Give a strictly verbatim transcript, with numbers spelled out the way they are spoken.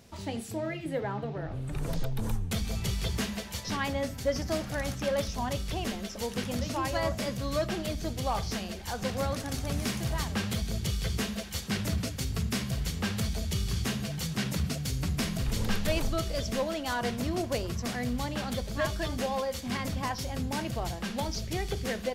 Sharing stories around the world. China's digital currency electronic payments will begin the trial. The U S is looking into blockchain as the world continues to battle. Facebook is rolling out a new way to earn money on the Bitcoin Wallet's hand cash and money button. Launched peer-to-peer